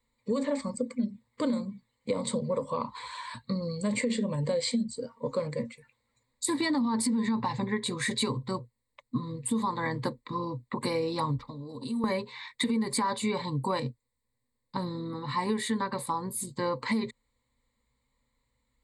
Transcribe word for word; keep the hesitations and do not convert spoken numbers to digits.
如果他的房子不能不能养宠物的话，嗯，那确实是个蛮大的限制，我个人感觉。这边的话，基本上百分之九十九都，嗯，租房的人都不不给养宠物，因为这边的家具很贵，嗯，还有是那个房子的配置。